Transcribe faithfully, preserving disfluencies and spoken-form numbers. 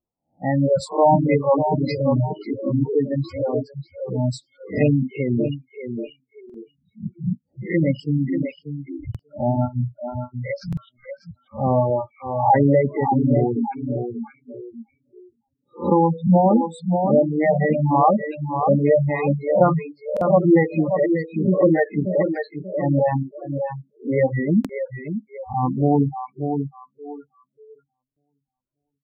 and the strong highlighted in so small, small, when we are having hard, when we are having some, some of the superlative text, and then we are having more, more,